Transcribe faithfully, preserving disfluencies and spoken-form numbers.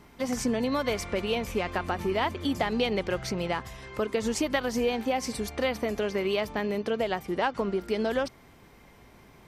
Es sinónimo de experiencia, capacidad y también de proximidad, porque sus siete residencias y sus tres centros de día están dentro de la ciudad, convirtiéndolos